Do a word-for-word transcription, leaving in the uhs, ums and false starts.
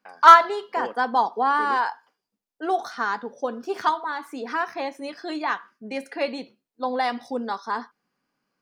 อ่านี่กะจะบอกว่าลูกค้าทุกคนที่เข้ามา สี่ห้า เคสนี้คืออยาก discredit โรงแรมคุณเหรอคะ